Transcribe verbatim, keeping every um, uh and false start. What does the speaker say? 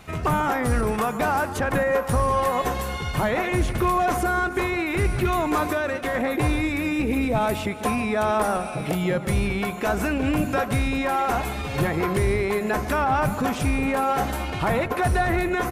पाइण वगा छॾे थो है इश्क असां बि क्यों मगर अहिड़ी आशिकी आहे हीअ बि का ज़िंदगी आहे जंहिंमें न का ख़ुशी आहे है कॾहिं न